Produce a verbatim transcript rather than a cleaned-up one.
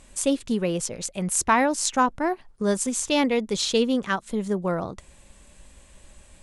safety razors, and spiral stropper, Leslie Standard, the shaving outfit of the world.